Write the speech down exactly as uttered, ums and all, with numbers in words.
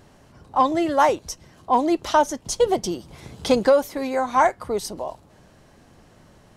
Only light, only positivity can go through your heart crucible.